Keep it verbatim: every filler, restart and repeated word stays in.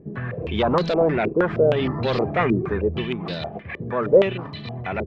y anótalo en la cosa importante de tu vida. Volver a la